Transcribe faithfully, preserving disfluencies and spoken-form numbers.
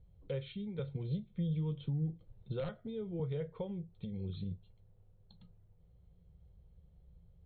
erschien das Musikvideo zu Sag mir, woher kommt die Musik?